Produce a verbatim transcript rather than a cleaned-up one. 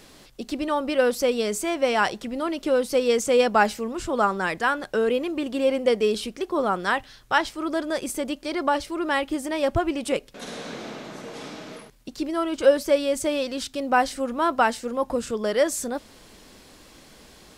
iki bin on bir ÖSYS veya iki bin on iki ÖSYS'ye başvurmuş olanlardan öğrenim bilgilerinde değişiklik olanlar başvurularını istedikleri başvuru merkezine yapabilecek. iki bin on üç ÖSYS'ye ilişkin başvurma, başvurma koşulları, sınıf